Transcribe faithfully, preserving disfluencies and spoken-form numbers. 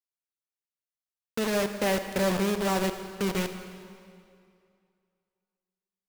Первая часть рублей двадцать четыре.